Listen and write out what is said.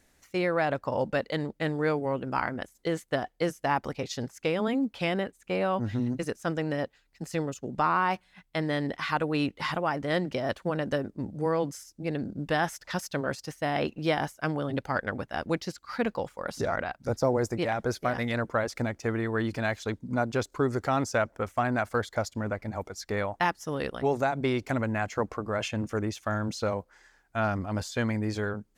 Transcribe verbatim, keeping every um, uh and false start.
theoretical, but in, in real world environments, is the, is the application scaling? Can it scale? Mm-hmm. Is it something that consumers will buy? And then how do we, how do I then get one of the world's, you know, best customers to say, yes, I'm willing to partner with that, which is critical for a startup. Yeah, that's always the yeah. gap, is finding yeah. enterprise connectivity where you can actually not just prove the concept, but find that first customer that can help it scale. Absolutely. Will that be kind of a natural progression for these firms? So um, I'm assuming these are